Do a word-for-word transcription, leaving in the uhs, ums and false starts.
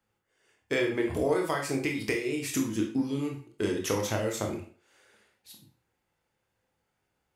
Øh, men bruger jo faktisk en del dage i studiet uden øh, George Harrison.